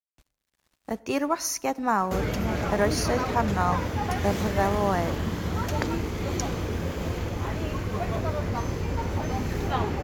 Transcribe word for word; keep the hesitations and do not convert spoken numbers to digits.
Y Dirwasgiad Mawr, yr Oesoedd Canol, y Rhyfel Oer.